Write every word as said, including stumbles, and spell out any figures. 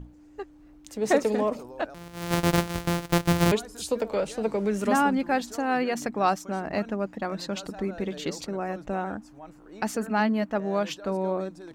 Тебе с этим норм? Что такое? Что такое быть взрослым? Да, мне кажется, я согласна. Это вот прямо все, что ты перечислила. Это осознание того, что